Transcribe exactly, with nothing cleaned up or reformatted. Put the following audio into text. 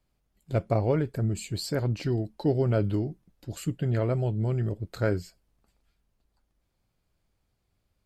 La parole est à Monsieur Sergio Coronado, pour soutenir l'amendement numéro treize.